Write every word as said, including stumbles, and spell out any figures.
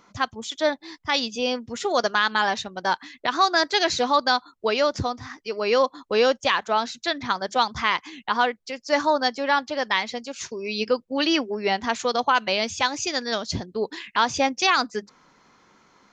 她不是正，她已经不是我的妈妈了什么的。然后呢，这个时候呢，我又从他，我又我又假装是正常的状态，然后就最后呢，就让这个男生就处于一个孤立无援，他说的话没人相信的那种程度，然后先这样子。